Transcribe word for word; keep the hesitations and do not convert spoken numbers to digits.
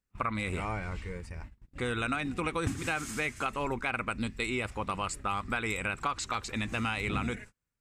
miehiä. Joo, joo, kyllä se. Kyllä, no en tuleeko mitään veikkaat Oulun Kärpät nyt I F K:ta vastaan välierät kaksi kaksi ennen tämän illan. Nyt